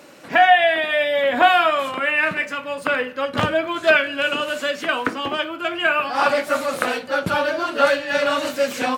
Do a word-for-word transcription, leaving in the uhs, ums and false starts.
Hey ho! Et avec son conseil, dans le temps de Goudeuil, le long de session, s'en va Goudeuil. Avec son conseil, dans le temps de Goudeuil, le long de session.